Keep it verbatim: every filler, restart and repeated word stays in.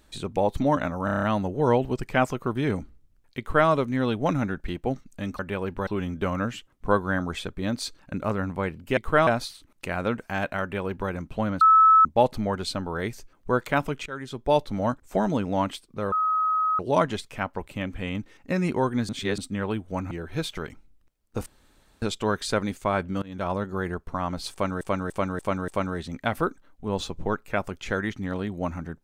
of Baltimore and around the world with the Catholic Review. A crowd of nearly one hundred people, in our daily bread, including donors, program recipients, and other invited guests, gathered at our Daily Bread Employment in Baltimore December eighth, where Catholic Charities of Baltimore formally launched their largest capital campaign in the organization's nearly one-year history. The historic seventy-five million dollars Greater Promise fundra fundra fundra fundra fundraising effort will support Catholic Charities' nearly one hundred